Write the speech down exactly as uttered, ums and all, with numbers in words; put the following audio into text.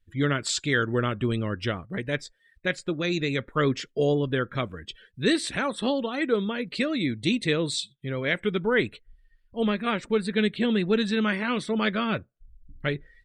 If you're not scared, we're not doing our job, right? That's that's the way they approach all of their coverage. This household item might kill you. Details, you know, after the break. Oh my gosh, what is it going to kill me? What is it in my house? Oh my God, right?